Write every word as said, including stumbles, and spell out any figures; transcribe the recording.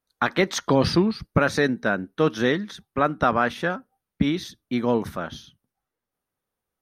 Aquests cossos presenten tots ells planta baixa, pis i golfes.